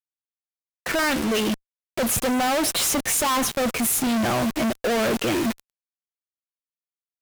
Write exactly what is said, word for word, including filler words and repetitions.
Currently, it's the most successful casino in Oregon.